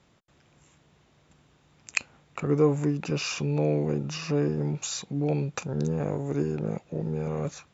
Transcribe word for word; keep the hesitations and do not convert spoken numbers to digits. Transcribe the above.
когда выйдешь новый джеймс бонд не время умирать